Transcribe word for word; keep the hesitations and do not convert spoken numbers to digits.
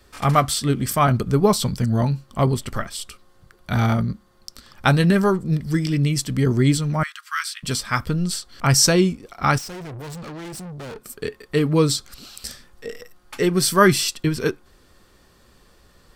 I'm absolutely fine, but there was something wrong. I was depressed. Um, and there never really needs to be a reason why you're depressed. It just happens. I say I say there wasn't a reason, but it, it was it, it was very it was. A,